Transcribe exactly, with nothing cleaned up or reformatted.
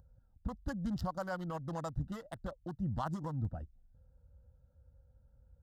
প্রত্যেক দিন সকালে আমি নর্দমাটা থেকে একটা অতি বাজে গন্ধ পাই।